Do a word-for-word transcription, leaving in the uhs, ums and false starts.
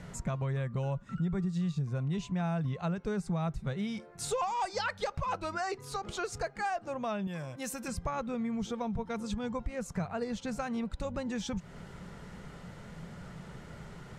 Skabojego. Nie będziecie się ze mnie śmiali, ale to jest łatwe i... Co? Jak ja padłem? Ej, co? Przeskakałem normalnie. Niestety spadłem i muszę wam pokazać mojego pieska, ale jeszcze zanim, kto będzie szybszy...